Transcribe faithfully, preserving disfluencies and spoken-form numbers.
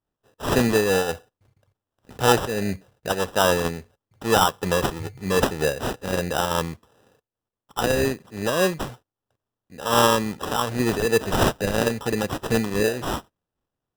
send the person that I started throughout the most of, most of this. And um, I loved um, South View to Stern pretty much ten years.